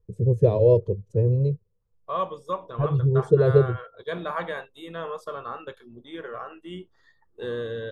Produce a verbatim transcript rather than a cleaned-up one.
مش هيكون في عواقب، فاهمني؟ اه بالظبط يا محدش معلم، ده بيبص احنا لها كده. اقل حاجه عندنا مثلا عندك المدير عندي، آه،